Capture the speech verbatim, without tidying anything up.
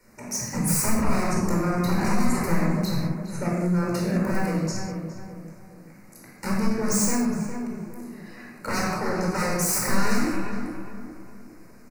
and separated the water and the ground from the water above it. And it was so. God called the light sky,